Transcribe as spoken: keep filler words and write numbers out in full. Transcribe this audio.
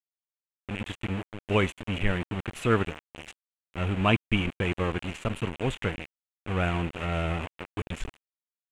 an interesting voice to be hearing from a conservative uh, who might be in favor of at least some sort of horse trading around uh, witnesses.